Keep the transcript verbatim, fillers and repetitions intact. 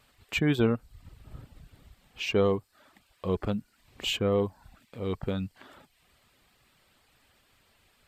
chooser, show, open, show, open,